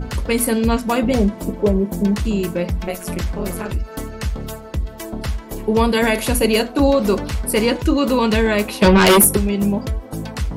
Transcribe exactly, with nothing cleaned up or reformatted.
Tô pensando nas boy bands, tipo N Sync, Backstreet Boys, sabe? O One Direction seria tudo. Seria tudo One Direction, mas o mínimo